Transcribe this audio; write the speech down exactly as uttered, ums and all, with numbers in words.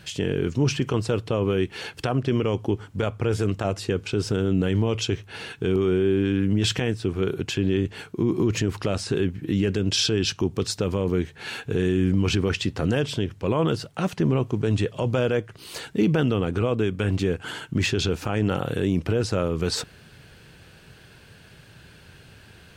Właśnie w Muszli Koncertowej w tamtym roku była prezentacja przez najmłodszych mieszkańców, czyli uczniów klas jeden trzy szkół podstawowych, możliwości tanecznych, polonez, a w tym roku będzie oberek i będą nagrody, będzie, myślę, że fajna impreza, wesoła.